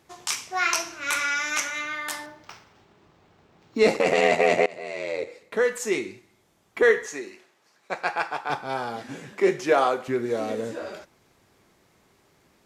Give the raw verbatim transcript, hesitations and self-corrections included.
Yay! Curtsy! Curtsy! Good job, Juliana.